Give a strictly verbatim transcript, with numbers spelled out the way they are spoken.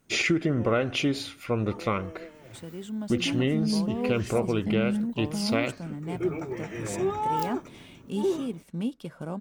shooting branches from the trunk, which means it can probably get its sack.